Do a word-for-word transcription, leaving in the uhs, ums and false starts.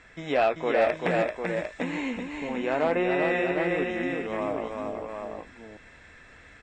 いいや、これ、これ、これ。もうやられるよりいいわ。